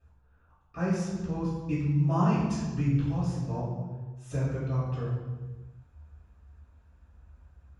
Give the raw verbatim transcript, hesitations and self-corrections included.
I suppose it might be possible, said the doctor.